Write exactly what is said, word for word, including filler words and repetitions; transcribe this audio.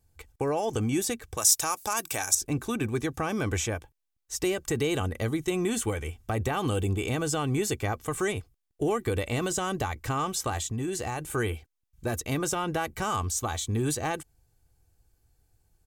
for all the music plus top podcasts included with your Prime membership. Stay up to date on everything newsworthy by downloading the Amazon Music app for free or go to amazon.com slash news ad free. That's amazon.com slash news ad free.